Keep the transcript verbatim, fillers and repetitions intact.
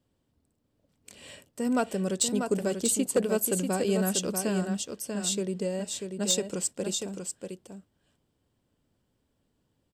Tématem ročníku dva tisíce dvacet dva je náš oceán, naši lidé, naše prosperita.